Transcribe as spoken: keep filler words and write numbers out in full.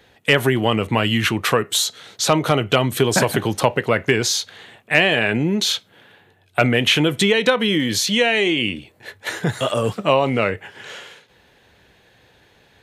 every one of my usual tropes, some kind of dumb philosophical topic like this, and a mention of D A Ws. Yay! Uh-oh. Oh, no.